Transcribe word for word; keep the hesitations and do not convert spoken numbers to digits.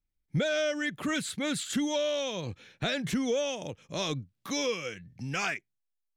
Merry Christmas to all, and to all a good night.